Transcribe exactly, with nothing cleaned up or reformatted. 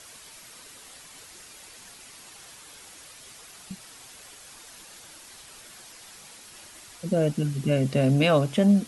对对对对，没有真